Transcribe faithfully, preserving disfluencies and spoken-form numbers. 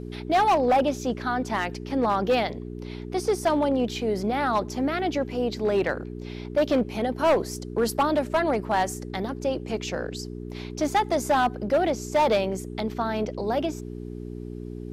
Now a legacy contact can log in. This is someone you choose now to manage your page later. They can pin a post, respond to friend requests, and update pictures. To set this up, go to Settings and find Legacy.